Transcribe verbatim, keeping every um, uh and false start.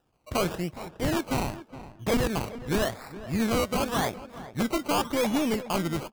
Percy, intercom. Get in on. Yes, you heard that right. You can talk to a human under the